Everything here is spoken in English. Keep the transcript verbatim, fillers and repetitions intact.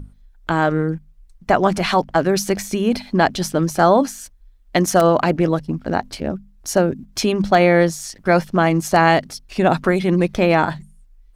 um, that want to help others succeed, not just themselves. And so I'd be looking for that too. So team players, growth mindset, you know, operating in the chaos.